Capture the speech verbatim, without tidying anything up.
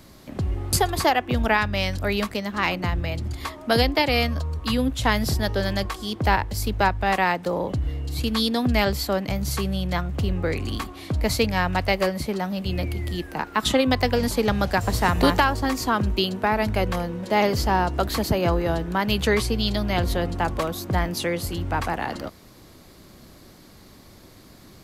Sa masarap yung ramen or yung kinakain namin, maganda rin yung chance na to na nagkita si Papa Rado, si Ninong Nelson, and si Ninang Kimberly. Kasi nga, matagal na silang hindi nagkikita. Actually, matagal na silang magkakasama. two thousand something, parang ganun. Dahil sa pagsasayaw yon. Manager si Ninong Nelson, tapos dancer si Papa Rado.